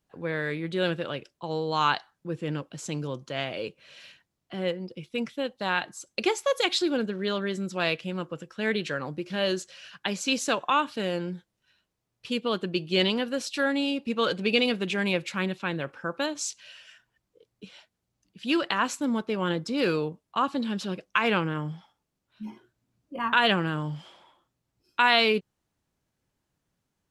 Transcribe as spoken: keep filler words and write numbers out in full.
where you're dealing with it like a lot within a, a single day. And I think that that's, I guess that's actually one of the real reasons why I came up with a clarity journal, because I see so often people at the beginning of this journey, people at the beginning of the journey of trying to find their purpose. If you ask them what they want to do, oftentimes they're like, I don't know. Yeah. I don't know. I